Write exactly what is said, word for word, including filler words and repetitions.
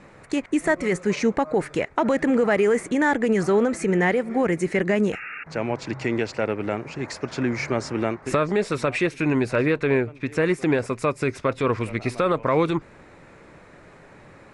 и соответствующей упаковки. Об этом говорилось и на организованном семинаре в городе Фергане. Совместно с общественными советами, специалистами Ассоциации экспортеров Узбекистана проводим